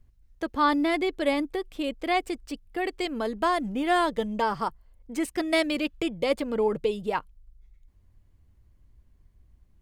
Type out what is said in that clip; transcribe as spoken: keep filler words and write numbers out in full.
तफानै दे परैंत्त खेतरै च चिक्कड़ ते मलबा निरा गंदा हा जिस कन्नै मेरे ढिड्डै च मरोड़ पेई गेआ।